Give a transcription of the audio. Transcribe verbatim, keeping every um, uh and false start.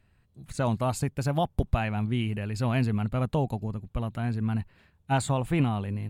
se on taas sitten se vappupäivän viihde, eli se on ensimmäinen päivä toukokuuta, kun pelataan ensimmäinen S H L-finaali, niin